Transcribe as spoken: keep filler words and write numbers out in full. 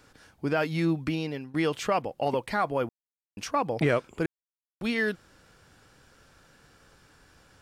without you being in real trouble. Although Cowboy was in trouble. Yep. But it's weird.